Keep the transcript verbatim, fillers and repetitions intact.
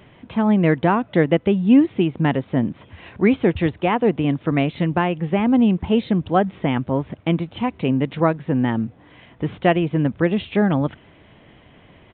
telling their doctor that they use these medicines. Researchers gathered the information by examining patient blood samples and detecting the drugs in them. The study's in the British Journal of